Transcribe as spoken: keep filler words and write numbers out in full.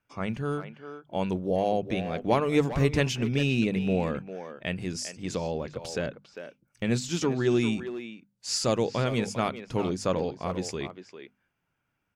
behind her, behind her on the wall, on the being wall, like, "Why don't you ever pay attention to me anymore?" anymore? And his and he's all like he's upset. All, like, upset. And it's just and a, it's really just a really subtle. subtle I mean, it's not I mean, it's totally not subtle, totally obviously. obviously.